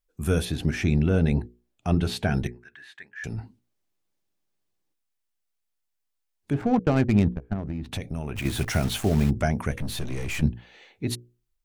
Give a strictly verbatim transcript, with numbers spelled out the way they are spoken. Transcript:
versus machine learning, understanding the distinction. Before diving into how these technologies are transforming bank reconciliation, it's